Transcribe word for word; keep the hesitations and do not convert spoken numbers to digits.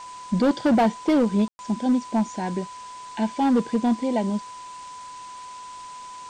D'autres bases théoriques sont indispensables afin de présenter la notion